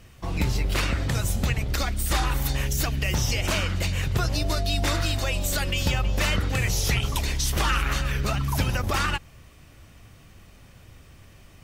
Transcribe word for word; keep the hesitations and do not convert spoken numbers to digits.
As you can, cause when it cuts off, so does your head. Boogie woogie woogie waits under your bed when a shake, spot, up through the bottom.